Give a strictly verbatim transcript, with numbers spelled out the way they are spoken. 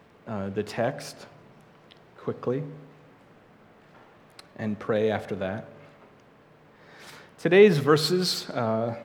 uh, the text quickly and pray after that. Today's verses uh,